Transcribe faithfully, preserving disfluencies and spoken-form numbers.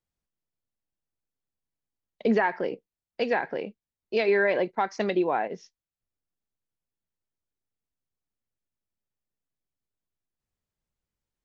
Exactly. Exactly. Yeah, you're right. Like proximity wise.